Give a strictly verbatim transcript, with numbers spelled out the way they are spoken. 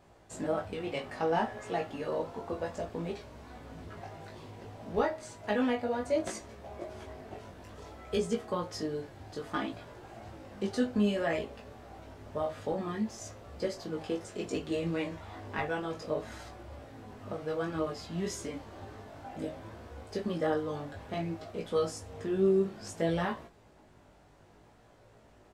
Smell it with the color. It's like your cocoa butter pomade. What I don't like about it, it's difficult to to find. It took me like about four months just to locate it again when I ran out of of the one I was using. Yeah, it took me that long, and it was through Stella.